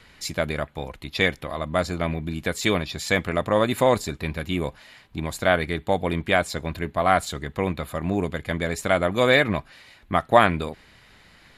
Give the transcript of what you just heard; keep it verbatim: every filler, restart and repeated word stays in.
dei rapporti. Certo, alla base della mobilitazione c'è sempre la prova di forza, il tentativo di mostrare che il popolo in piazza contro il palazzo che è pronto a far muro per cambiare strada al governo, ma quando